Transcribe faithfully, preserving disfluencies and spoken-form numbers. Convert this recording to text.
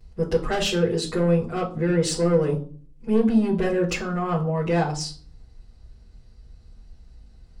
but the pressure is going up very slowly. Maybe you better turn on more gas.